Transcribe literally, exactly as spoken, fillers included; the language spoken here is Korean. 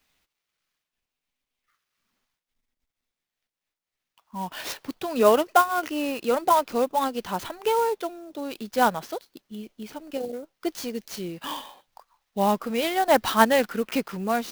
어 보통 여름방학이 여름방학, 겨울방학이 다 삼 개월 정도이지 않았어? 이 이삼 개월? 그치, 그치. 와 그럼 일 년에 반을 그렇게 근무할 수